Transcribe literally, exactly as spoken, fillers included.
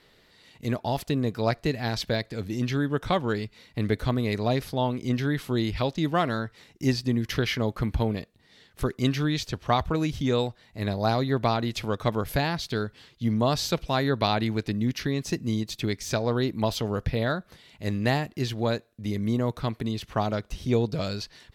An often neglected aspect of injury recovery and becoming a lifelong injury-free, healthy runner is the nutritional component. For injuries to properly heal and allow your body to recover faster, you must supply your body with the nutrients it needs to accelerate muscle repair, and that is what the amino company's product Heal does